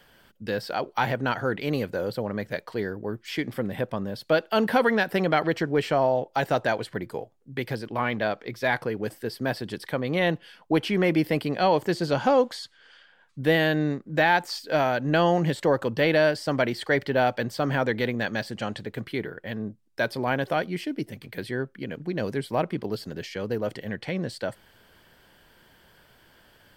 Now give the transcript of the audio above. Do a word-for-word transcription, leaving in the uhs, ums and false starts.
this. I, I have not heard any of those. I want to make that clear. We're shooting from the hip on this. But uncovering that thing about Richard Wishall, I thought that was pretty cool because it lined up exactly with this message that's coming in, which you may be thinking, oh, if this is a hoax, then that's uh, known historical data. Somebody scraped it up and somehow they're getting that message onto the computer. And that's a line I thought you should be thinking because you're, you know, we know there's a lot of people listen to this show. They love to entertain this stuff.